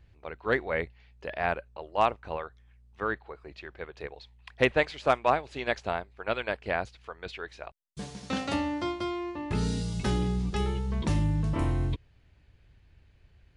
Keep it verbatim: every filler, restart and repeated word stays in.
but a great way to add a lot of color very quickly to your pivot tables. Hey, thanks for stopping by. We'll see you next time for another netcast from Mister Excel.